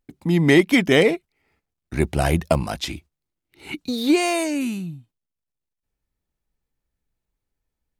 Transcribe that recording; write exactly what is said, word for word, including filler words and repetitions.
me make it, eh?" replied Ammachi. "Yay!"